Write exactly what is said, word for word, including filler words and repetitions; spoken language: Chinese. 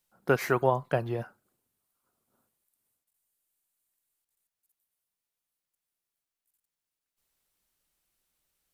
的时光，感觉。